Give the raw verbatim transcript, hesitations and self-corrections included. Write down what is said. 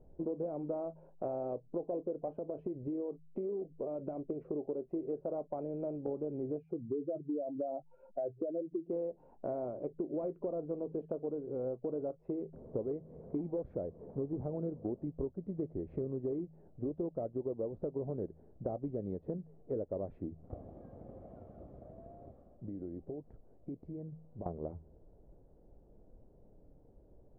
রোধে আমরা প্রকল্পের পাশাপাশি জিও টিউব ডাম্পিং শুরু করেছি। এছাড়া পানি উন্নয়ন বোর্ডের নিজস্ব ডোজার দিয়ে আমরা চ্যানেলটিকে একটু ওয়াইড করার জন্য চেষ্টা করে করে যাচ্ছি। তবে এই বর্ষায় নদী ভাঙনের গতি প্রকৃতি দেখে সে অনুযায়ী দ্রুত কার্যকর ব্যবস্থা গ্রহণের দাবি জানিয়েছেন এলাকাবাসী। Bureau report, ATN Bangla.